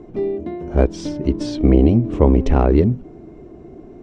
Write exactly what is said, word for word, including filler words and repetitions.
That's its meaning from Italian.